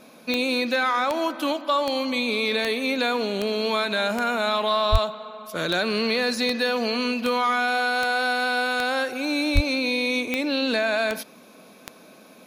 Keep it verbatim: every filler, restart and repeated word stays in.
إني دعوت قومي ليلا ونهارا فلم يزدهم دعائي